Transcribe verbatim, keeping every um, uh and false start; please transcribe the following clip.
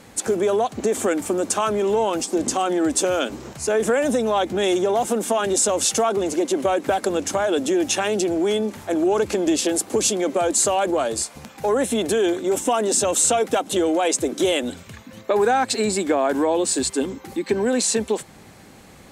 It could be a lot different from the time you launch to the time you return. So if you're anything like me, you'll often find yourself struggling to get your boat back on the trailer due to change in wind and water conditions pushing your boat sideways. Or if you do, you'll find yourself soaked up to your waist again. But with ARC's Easy Guide roller system, you can really simplify